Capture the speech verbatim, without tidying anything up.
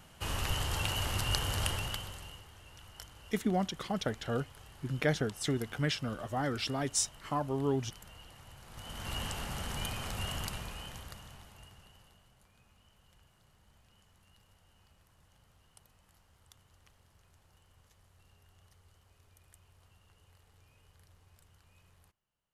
If you want to contact her, you can get her through the Commissioner of Irish Lights, Harbour Road.